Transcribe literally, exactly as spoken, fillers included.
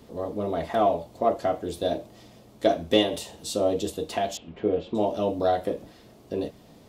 one of my HAL quadcopters that got bent, so I just attached it to a small L bracket, and it